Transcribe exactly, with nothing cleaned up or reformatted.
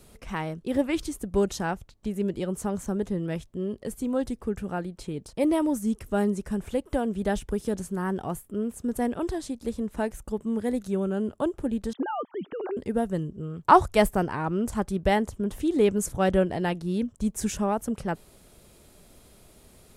Kai. Ihre wichtigste Botschaft, die sie mit ihren Songs vermitteln möchten, ist die Multikulturalität. In der Musik wollen sie Konflikte und Widersprüche des Nahen Ostens mit seinen unterschiedlichen Volksgruppen, Religionen und politischen überwinden. Auch gestern Abend hat die Band mit viel Lebensfreude und Energie die Zuschauer zum Klatschen